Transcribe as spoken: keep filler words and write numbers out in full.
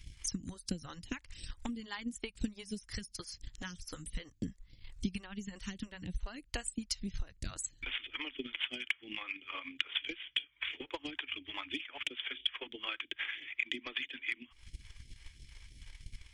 zum Ostersonntag, um den Leidensweg von Jesus Christus nachzuempfinden. Wie genau diese Enthaltung dann erfolgt, das sieht wie folgt aus. Das ist immer so eine Zeit, wo man ähm, das Fest vorbereitet oder wo man sich auf das Fest vorbereitet, indem man sich dann eben